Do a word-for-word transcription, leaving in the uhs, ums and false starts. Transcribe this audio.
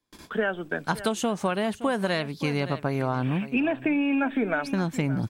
χρειάζονται. Αυτός ο φορέας πού εδρεύει, κυρία Παπαϊωάννου? Είναι στην Αθήνα. Στην Αθήνα.